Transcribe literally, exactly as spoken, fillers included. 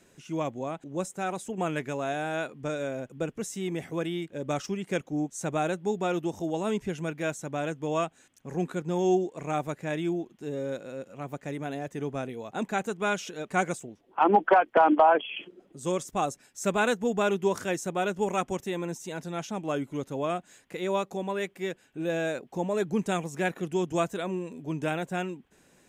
شیوا بووە وەستا ڕسوڵمان لەگەڵایە بەرپرسی میحوەری باشووری کەرکووک سەبارەت بەو بارودۆخە وەڵامی پێشمەرگە سەبارەت بەوە ڕوونکردنەوە و ڕاوەکاری و ڕاوەکاریمان ئایا تێرە بارەوە. ئەم کاتت باش کاک ڕسوڵ. هەموو کاتتان باش. زۆر سپاس. سەبارەت بۆ بارودۆخەی سەبارەت بۆ راپۆرتی ئەمنستی ئینتەرناشنال بڵاوی کردوتەوە کە ئێوە کۆمەڵێک کۆمەڵێک گوندتان ڕزگار کردو دواتر ئەم گوندانەتان